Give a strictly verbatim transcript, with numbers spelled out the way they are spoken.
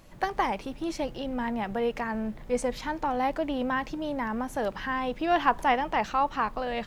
ตั้งแต่ที่พี่เช็คอินมาเนี่ยบริการรีเซพชันตอนแรกก็ดีมากที่มีน้ำมาเสิร์ฟให้พี่ประทับใจตั้งแต่เข้าพักเลย